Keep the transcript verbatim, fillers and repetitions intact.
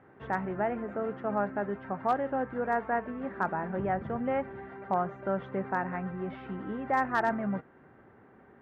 شهریور هزار و چهارصد و چهار رادیو رضوی خبرهایی از جمله پاسداشت فرهنگی شیعی در حرم